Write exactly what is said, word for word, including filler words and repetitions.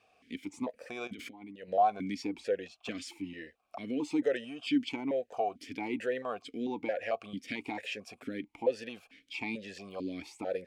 If it's not clearly defined in your mind, then this episode is just for you. I've also got a YouTube channel called Today Dreamer. It's all about helping you take action to create positive changes in your life starting